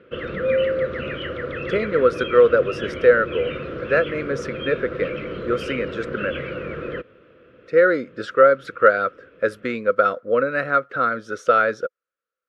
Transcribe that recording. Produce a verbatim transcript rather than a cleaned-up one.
Tanya was the girl that was hysterical, and that name is significant. You'll see in just a minute. Terry describes the craft as being about one and a half times the size